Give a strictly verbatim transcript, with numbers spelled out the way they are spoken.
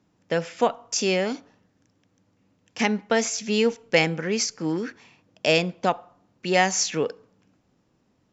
The Tier Compassvale Primary School and Tobias Road